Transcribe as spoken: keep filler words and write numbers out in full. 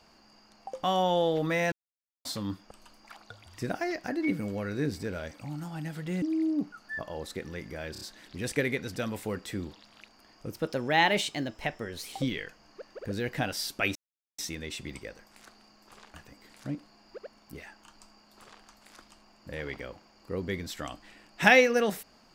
Oh, man. Awesome. Did I? I didn't even water this, did I? Oh, no, I never did. Uh-oh, it's getting late, guys. We just got to get this done before two. Let's put the radish and the peppers here, because they're kind of spicy and they should be together. I think, right? Yeah. There we go. Grow big and strong. Hey, little...